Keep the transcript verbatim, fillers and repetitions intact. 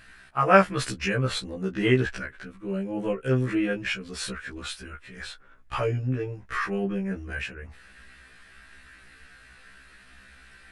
I left Mister Jameson and the day detective going over every inch of the circular staircase, pounding, probing, and measuring.